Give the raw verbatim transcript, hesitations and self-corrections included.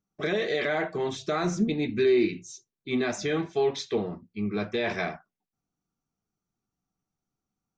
Su madre era Constance Minnie Blades, y nació en Folkestone, Inglaterra.